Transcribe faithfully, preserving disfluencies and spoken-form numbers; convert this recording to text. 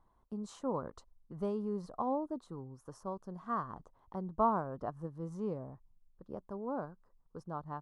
In short, they used all the jewels the Sultan had and borrowed of the vizier, but yet the work was not half